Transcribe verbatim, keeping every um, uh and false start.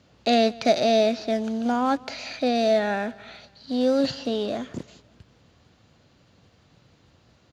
It is not here, you see.